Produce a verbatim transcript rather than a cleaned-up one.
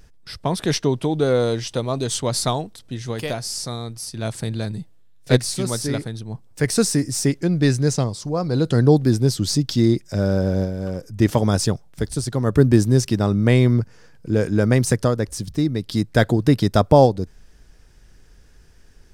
Je pense que je suis autour de justement de soixante, puis je vais okay. être à cent d'ici la fin de l'année. Fait que Excuse-moi, ça, d'ici la fin du mois. Fait que ça, c'est, c'est une business en soi, mais là, tu as un autre business aussi qui est euh, des formations. Fait que ça, c'est comme un peu une business qui est dans le même, le, le même secteur d'activité, mais qui est à côté, qui est à part de